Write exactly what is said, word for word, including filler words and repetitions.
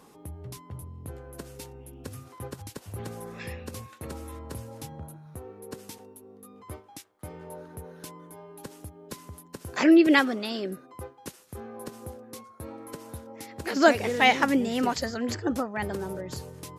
I don't even have a name. Because look, if I have a name, I'll just, I'm just gonna put random numbers.